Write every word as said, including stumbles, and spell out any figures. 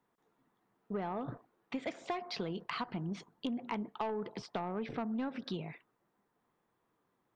Well, this exactly happens in an old story from Novigrad.